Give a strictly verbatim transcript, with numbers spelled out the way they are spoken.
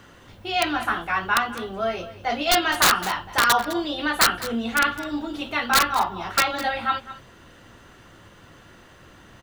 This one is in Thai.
พี่เอ็มมาสั่งการบ้านจริงเว้ยแต่พี่เอ็มมาสั่งแบบจะเอาพรุ่งนี้มาสั่งคืนนี้ห้าทุ่มเพิ่งคิดการบ้านออกเนี่ยใครมันจะไปทำ